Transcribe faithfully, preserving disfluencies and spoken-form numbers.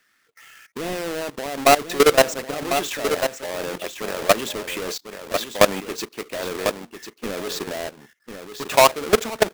Yeah, yeah, yeah, but I'm back to it. I was like, I'm just trying to have fun and just whatever. I just hope she has, has fun and gets a kick out of it and gets a, you know, this and that. And, you know, this we're talking, we're talking